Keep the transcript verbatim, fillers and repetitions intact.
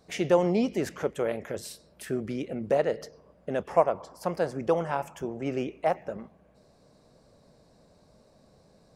actually don't need these crypto anchors to be embedded in a product. Sometimes we don't have to really add them.